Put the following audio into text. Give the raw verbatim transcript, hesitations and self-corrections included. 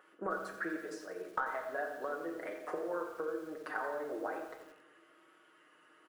Months previously, I had left London a poor, burdened, cowering wight.